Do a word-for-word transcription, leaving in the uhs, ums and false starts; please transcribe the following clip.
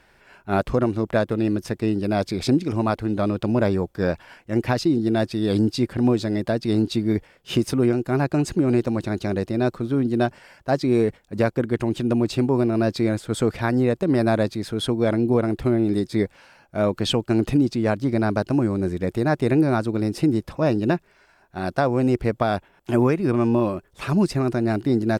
ทั่วน้ำทุบได้ตัวนี้มันสกินจะน่าจะสมจิกหัวมาทุนตอนนู้นตัวมุรายกยังข้าศึกจะน่าจะอินจีขโมยจังไงตาจะอินจีหิสลุยังกังละกังสมยนในตัวมันจังจังได้แต่น่าคุซุจะน่าตาจะอยากเกิดกระทงชินตัวมันเชื่อมบุกันน่าจะสุสุขานี่แต่เมียน่าจะสุสุกรังกูรังทุ่งเลยจะก็โชกังที่นี่จะยากจีกันน่าแบบตัวมันอยู่นั่นสิแต่น่าที่รังกังอาจุกันเล่นชินที่ทั่วอย่างนี้นะตาวันนี้เพื่อป่าวันนี้มันมั่วสามุเชิงต่างๆที่จะน่า